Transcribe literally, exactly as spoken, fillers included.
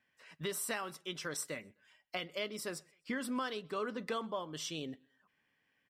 This sounds interesting. And Andy says, here's money. Go to the gumball machine.